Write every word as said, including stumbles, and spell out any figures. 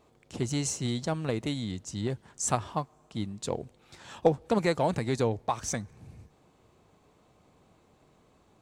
其次是陰利的兒子撒克建造。好，今日嘅講題叫做百姓。